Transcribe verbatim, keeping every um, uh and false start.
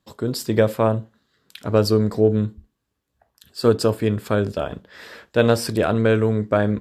auch günstiger fahren. Aber so im Groben soll es auf jeden Fall sein. Dann hast du die Anmeldung beim